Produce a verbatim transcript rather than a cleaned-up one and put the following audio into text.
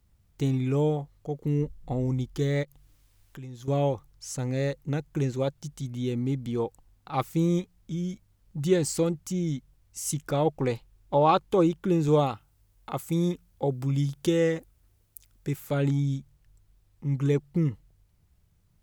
tenlilo koku onike klinzuao sange na klinzua titi die mebio afi idie sonti sika okle oato iklinzua afi obulike pefali ngleku